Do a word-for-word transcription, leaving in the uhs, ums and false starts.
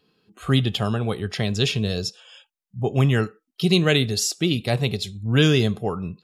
predetermine what your transition is. But when you're getting ready to speak, I think it's really important